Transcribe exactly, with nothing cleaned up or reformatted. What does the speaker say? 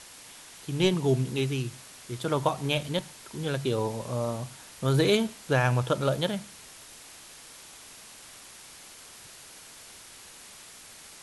thì nên gồm những cái gì để cho nó gọn nhẹ nhất, cũng như là kiểu uh, nó dễ dàng và thuận lợi nhất ấy.